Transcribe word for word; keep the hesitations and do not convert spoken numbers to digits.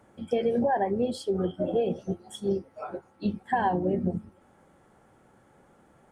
itera indwara nyinshi mu gihe ititaweho